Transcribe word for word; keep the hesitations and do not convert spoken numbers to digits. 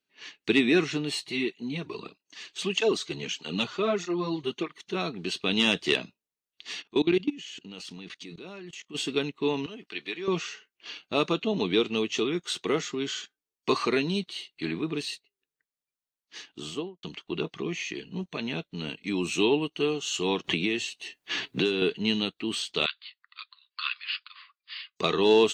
Приверженности не было. Случалось, конечно, нахаживал, да только так, без понятия. Углядишь на смывке галечку с огоньком, ну и приберешь, а потом у верного человека спрашиваешь, похоронить или выбросить. С золотом-то куда проще. Ну, понятно, и у золота сорт есть, да не на ту стать, как у камешков. По росту